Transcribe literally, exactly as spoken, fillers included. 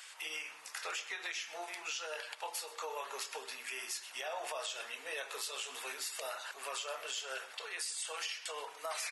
I ktoś kiedyś mówił, że po co koła gospodyń wiejskich. Ja uważam i my jako zarząd województwa uważamy, że to jest coś, co nas